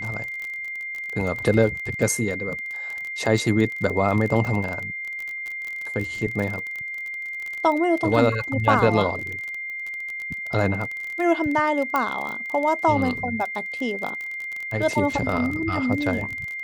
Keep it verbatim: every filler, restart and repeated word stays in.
เท่าไหร่ถึงแบบจะเลิกเกษียณแบบใช้ชีวิตแบบว่าไม่ต้องทำงานเคยคิดไหมครับตองไม่รู้หรือว่าเราต้องทำได้จะทำงานหรือเปล่าอ่ะตลอดเลยอะไรนะครับไม่รู้ทำได้หรือเปล่าอ่ะเพราะว่าตออืงเป็นคนแบบมแอคทีฟอ่ะแอคือตองเป็นคนคทีฟใช่อ่าทำนู่นทำอ่าเข้าใจนี่อ่ะ